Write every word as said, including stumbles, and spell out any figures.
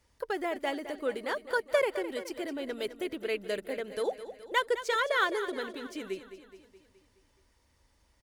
పదార్థాలతో కూడిన కొత్త రకం రుచికరమైన మెత్తటి బ్రెడ్ దొరకడంతో నాకు చాలా ఆనందమనిపించింది.